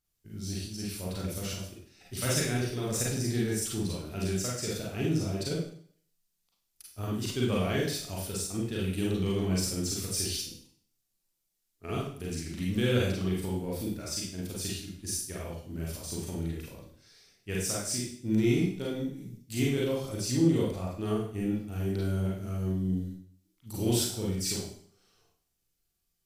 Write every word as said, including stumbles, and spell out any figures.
sich, sich Vorteile verschafft. Ich weiß ja gar nicht genau, was hätte sie denn jetzt tun sollen. Also jetzt sagt sie auf der einen Seite, ähm, ich bin bereit, auf das Amt der regierenden Bürgermeisterin zu verzichten. Ja, wenn sie geblieben wäre, hätte man ihr vorgeworfen, dass sie kein Verzicht übt, ist ja auch mehrfach so formuliert worden. Jetzt sagt sie, nee, dann gehen wir doch als Juniorpartner in eine ähm, Großkoalition.